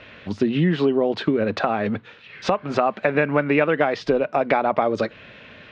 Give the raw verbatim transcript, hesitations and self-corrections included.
They usually roll two at a time. Something's up. And then when the other guy stood, uh, got up, I was like,